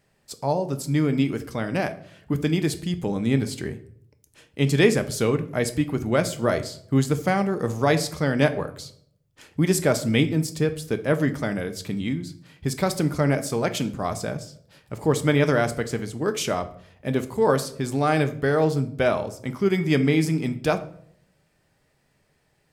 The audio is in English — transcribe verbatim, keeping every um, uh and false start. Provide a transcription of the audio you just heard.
It's all that's new and neat with clarinet, with the neatest people in the industry. In today's episode, I speak with Wes Rice, who is the founder of Rice Clarinet Works. We discuss maintenance tips that every clarinetist can use, his custom clarinet selection process, of course many other aspects of his workshop, and of course his line of barrels and bells, including the amazing industrial